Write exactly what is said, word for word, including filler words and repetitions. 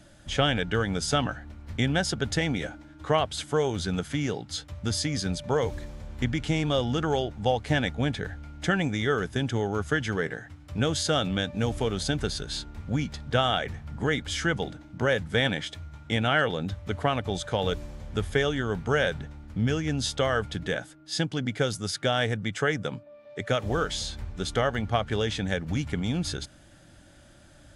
China during the summer. In Mesopotamia, crops froze in the fields, the seasons broke. It became a literal volcanic winter, turning the earth into a refrigerator. No sun meant no photosynthesis. Wheat died, grapes shriveled, bread vanished. In Ireland, the chronicles call it the failure of bread. Millions starved to death simply because the sky had betrayed them. It got worse. The starving population had weak immune systems.